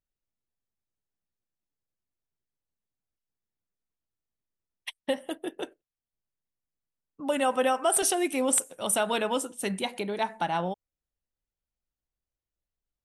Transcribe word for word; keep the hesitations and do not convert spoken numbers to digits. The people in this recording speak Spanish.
Bueno, pero más allá de que vos, o sea, bueno, vos sentías que no eras para vos.